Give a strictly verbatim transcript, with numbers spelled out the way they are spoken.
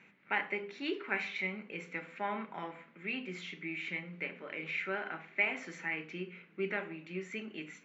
But the key question is the form of redistribution that will ensure a fair society without reducing its